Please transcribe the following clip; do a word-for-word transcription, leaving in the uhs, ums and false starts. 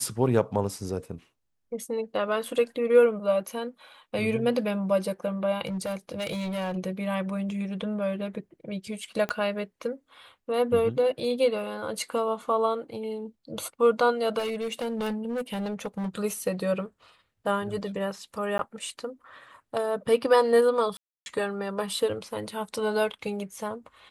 spor yapmalısın zaten. Kesinlikle. Ben sürekli yürüyorum zaten. Ya Hı hı. yürüme de benim bacaklarımı bayağı inceltti ve iyi geldi. Bir ay boyunca yürüdüm böyle. Bir, bir iki üç kilo kaybettim. Ve Hı hı. böyle iyi geliyor yani açık hava falan. e, Spordan ya da yürüyüşten döndüğümde kendimi çok mutlu hissediyorum. Daha önce de Evet. biraz spor yapmıştım. Ee, peki ben ne zaman sonuç görmeye başlarım sence? Haftada dört gün gitsem.